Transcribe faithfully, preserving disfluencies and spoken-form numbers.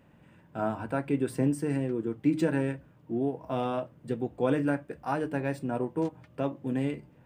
हता के जो सेंसे है, वो जो टीचर है, वो आ, जब वो कॉलेज लाइफ पे आ जाता है गाइस नारुतो, तब उन्हें